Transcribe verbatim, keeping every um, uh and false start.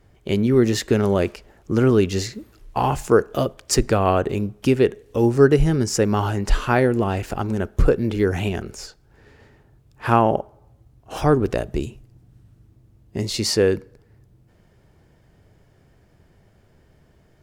and you were just going to like literally just offer it up to God and give it over to him and say, my entire life I'm going to put into your hands, how hard would that be? And she said,